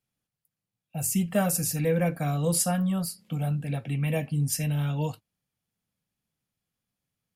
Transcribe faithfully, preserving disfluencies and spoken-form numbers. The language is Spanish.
La cita se celebra cada dos años durante la primera quincena de agosto.